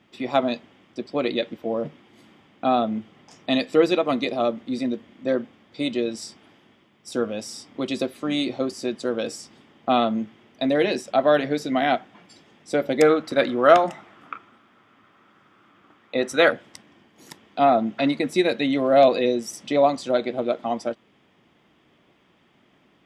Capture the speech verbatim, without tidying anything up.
if you haven't deployed it yet before. Um, and it throws it up on GitHub using the, their Pages service, which is a free hosted service. Um, and there it is. I've already hosted my app. So if I go to that U R L, it's there. Um, and you can see that the U R L is jlongster dot github dot com slash